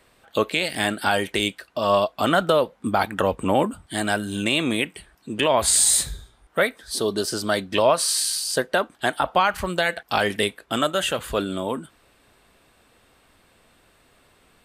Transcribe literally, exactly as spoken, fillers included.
Okay, and I'll take uh, another backdrop node and I'll name it gloss. Right, so this is my gloss setup, and apart from that I'll take another shuffle node